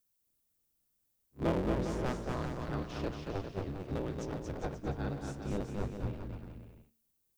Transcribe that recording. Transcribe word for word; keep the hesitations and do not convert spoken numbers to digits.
Lower Saffron Township under the influence of the Susquehanna Steel Company.